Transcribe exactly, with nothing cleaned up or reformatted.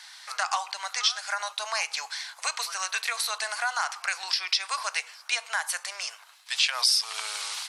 та автоматичних гранатометів. Випустили до трьох сотень гранат, приглушуючи виходи п'ятнадцяти мін. Під час